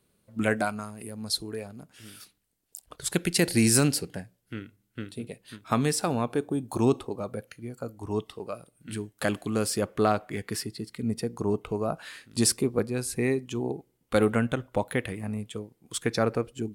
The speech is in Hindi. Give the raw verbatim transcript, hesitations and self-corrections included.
ब्लड आना या मसूड़े आना, तो उसके पीछे रीजंस होते हैं, ठीक है। हमेशा वहाँ पे कोई ग्रोथ होगा, बैक्टीरिया का ग्रोथ होगा, जो कैलकुलस या प्लाक या किसी चीज़ के नीचे ग्रोथ होगा, जिसकी वजह से जो पेरियोडोंटल पॉकेट है, यानी जो उसके चारों तरफ जो